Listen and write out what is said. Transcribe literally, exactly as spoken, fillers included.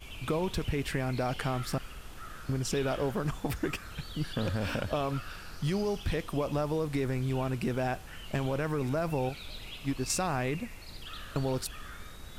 go to patreon dot com. I'm going to say that over and over again. um, you will pick what level of giving you want to give at, and whatever level you decide, and we'll explain